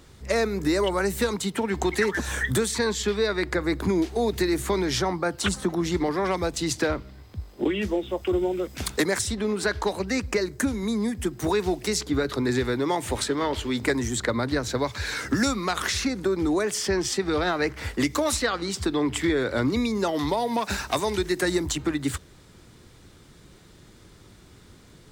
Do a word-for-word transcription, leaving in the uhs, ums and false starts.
M D M. On va aller faire un petit tour du côté de Saint-Sever avec, avec nous au téléphone Jean-Baptiste Gougy. Bonjour Jean-Baptiste. Oui, bonsoir tout le monde. Et merci de nous accorder quelques minutes pour évoquer ce qui va être un des événements forcément ce week-end jusqu'à mardi, à savoir le marché de Noël Saint-Séverin avec les conservistes, dont tu es un éminent membre. Avant de détailler un petit peu les différents